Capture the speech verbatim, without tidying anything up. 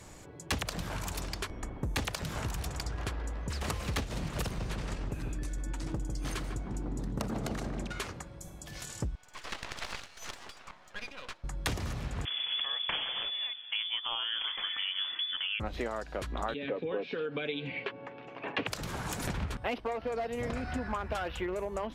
I see hard cup. Hard yeah, cup, for but... sure, buddy. Thanks, bro. Throw that in your YouTube montage. Your little nose.